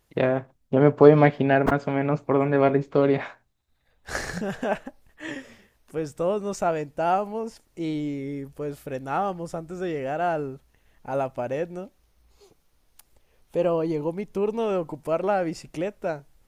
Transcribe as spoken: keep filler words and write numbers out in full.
Ya, ya me puedo imaginar más o menos por dónde va la historia. Pues todos nos aventábamos y pues frenábamos antes de llegar al, a la pared, ¿no? Pero llegó mi turno de ocupar la bicicleta.